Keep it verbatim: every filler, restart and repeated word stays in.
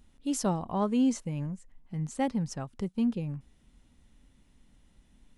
He saw all these things and set himself to thinking.